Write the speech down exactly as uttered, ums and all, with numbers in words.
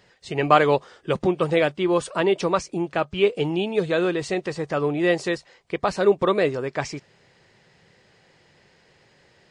Sin embargo, los puntos negativos han hecho más hincapié en niños y adolescentes estadounidenses que pasan un promedio de casi